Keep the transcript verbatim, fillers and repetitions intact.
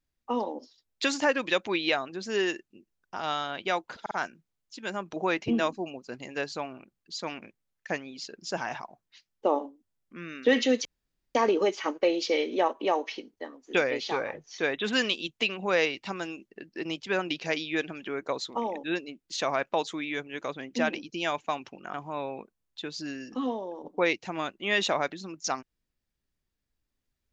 哦，就是态度比较不一样，就是呃要看，基本上不会听到嗯，父母整天在送送看医生，是还好。懂，所嗯，以就家里会常备一些药药品这样子给对小孩吃。对对，就是你一定会，他们呃你基本上离开医院，他们就会告诉你，哦，就是你小孩抱出医院，他们就告诉你家里一嗯，定要放普拿，然后就是哦，会他们因为小孩不是什么长